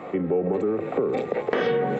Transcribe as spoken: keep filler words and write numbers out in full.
Rainbow Mother Earth.